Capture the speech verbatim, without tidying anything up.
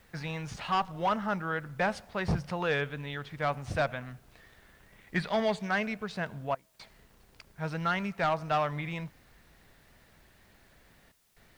Magazine's top one hundred best places to live in the year two thousand seven is almost ninety percent white, has a ninety thousand dollar median